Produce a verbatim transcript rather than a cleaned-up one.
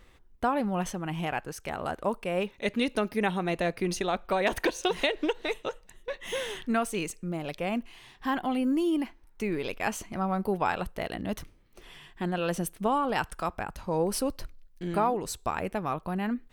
Tää oli mulle semmoinen herätyskello, että okei. Että nyt on kynähameita ja kynsilakkoa jatkossa lennoilla. No siis melkein. Hän oli niin tyylikäs, ja mä voin kuvailla teille nyt. Hänellä oli sellaiset vaaleat kapeat housut, mm. kauluspaita, valkoinen,